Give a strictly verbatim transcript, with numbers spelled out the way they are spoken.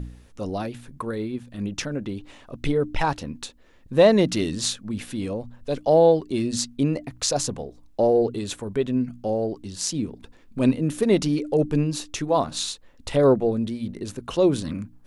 The life, grave, and eternity appear patent. Then it is, we feel, that all is inaccessible, all is forbidden, all is sealed. When infinity opens to us, terrible indeed is the closing